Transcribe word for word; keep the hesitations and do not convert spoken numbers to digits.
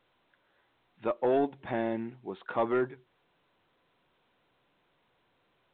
The old pan was covered